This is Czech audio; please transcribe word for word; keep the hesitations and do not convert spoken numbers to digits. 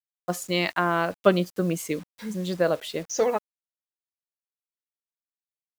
vlastně a plnit tu misiu. Myslím, že to je lepší. Souhlas.